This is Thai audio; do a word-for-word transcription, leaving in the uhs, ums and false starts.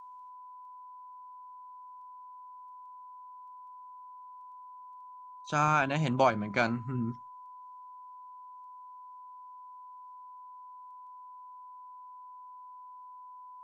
ใช่อันนี้เห็นบ่อยเหมือนกันอืม